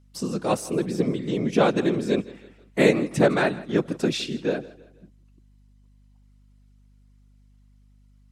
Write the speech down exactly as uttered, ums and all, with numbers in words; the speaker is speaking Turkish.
Bağımsızlık aslında bizim milli mücadelemizin en temel yapı taşıydı.